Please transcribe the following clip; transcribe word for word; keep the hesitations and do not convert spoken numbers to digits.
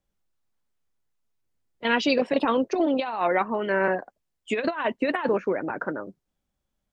原来是一个非常重要，然后呢，绝大绝大多数人吧，可能